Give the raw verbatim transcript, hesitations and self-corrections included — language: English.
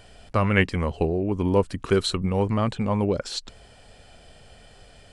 dominating the whole with the lofty cliffs of North Mountain on the west.